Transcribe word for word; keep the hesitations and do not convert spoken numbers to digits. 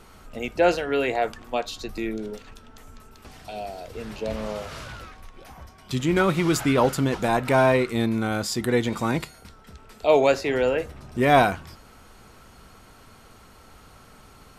And he doesn't really have much to do uh, in general. Did you know he was the ultimate bad guy in uh, Secret Agent Clank? Oh, was he really? Yeah.